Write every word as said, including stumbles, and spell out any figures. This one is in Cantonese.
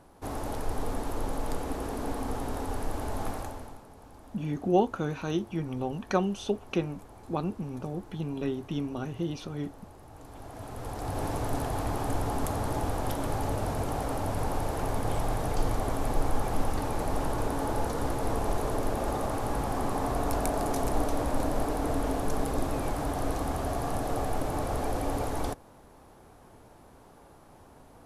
如果佢喺元朗甘肅徑揾唔到便利店買汽水，